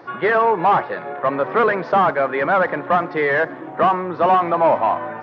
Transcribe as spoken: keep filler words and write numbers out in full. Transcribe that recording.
Gil Martin, from the thrilling saga of the American frontier, drums along the Mohawk.